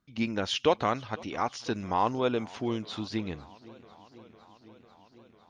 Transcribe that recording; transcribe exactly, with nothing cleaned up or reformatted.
Gegen das Stottern hat die Ärztin Manuel empfohlen zu singen.